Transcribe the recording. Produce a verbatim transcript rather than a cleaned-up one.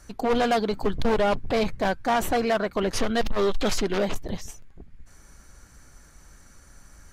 Articula la agricultura, pesca, caza y la recolección de productos silvestres.